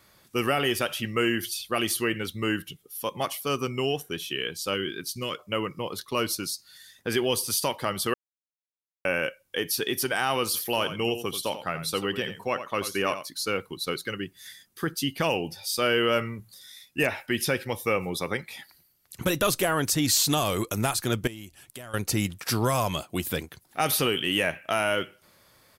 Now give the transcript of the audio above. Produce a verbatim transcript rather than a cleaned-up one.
the rally has actually moved. Rally Sweden has moved f- much further north this year, so it's not no not as close as as it was to Stockholm. So uh, it's it's an hour's flight, flight north, north of Stockholm, Stockholm so, so we're getting quite, quite close to the Arctic Circle. So it's going to be pretty cold. So um, yeah, be taking my thermals, I think. But it does guarantee snow, and that's going to be guaranteed drama, we think. Absolutely, yeah. Uh,